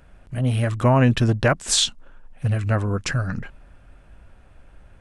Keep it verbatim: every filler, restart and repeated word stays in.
Many have gone into the depths and have never returned.